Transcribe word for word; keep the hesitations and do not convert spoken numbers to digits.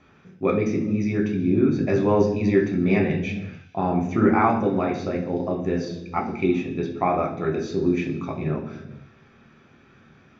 what makes it easier to use as well as easier to manage um, throughout the life cycle of this application, this product, or this solution, you know,